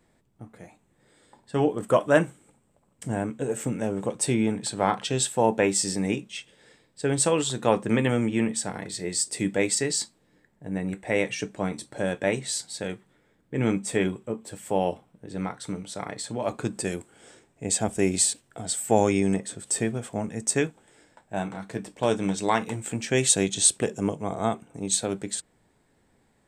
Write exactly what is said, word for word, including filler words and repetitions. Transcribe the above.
Okay, so what we've got then, um, at the front there we've got two units of archers, four bases in each. So in Soldiers of God the minimum unit size is two bases, and then you pay extra points per base, so minimum two up to four is a maximum size. So what I could do is have these as four units of two if I wanted to. Um, I could deploy them as light infantry, so you just split them up like that, and you just have a big...